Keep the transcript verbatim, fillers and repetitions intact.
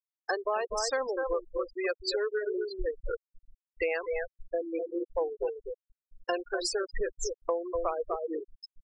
And by the sermon book was the Observer newspaper, damp and neatly folded, and Professor Pitt's own private use.